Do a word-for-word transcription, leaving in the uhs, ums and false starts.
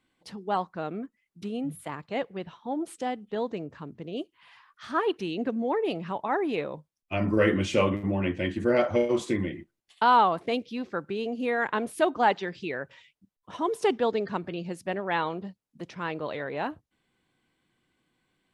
to welcome Dean Sackett with Homestead Building Company. Hi, Dean. Good morning. How are you? I'm great, Michelle. Good morning. Thank you for hosting me. Oh, thank you for being here. I'm so glad you're here. Homestead Building Company has been around the Triangle area